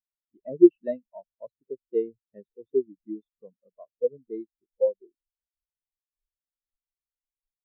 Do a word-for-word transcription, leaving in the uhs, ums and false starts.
The average length of hospital stay has also reduced from about seven days to four days.